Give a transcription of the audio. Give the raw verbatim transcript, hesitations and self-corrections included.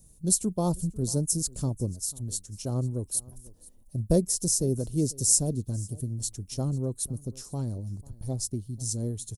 Mister Boffin presents his compliments to Mister John Rokesmith, and begs to say that he has decided on giving Mister John Rokesmith a trial in the capacity he desires to